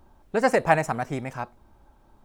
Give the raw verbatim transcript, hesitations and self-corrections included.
แล้วจะเสร็จภายในสามนาทีไหมครับ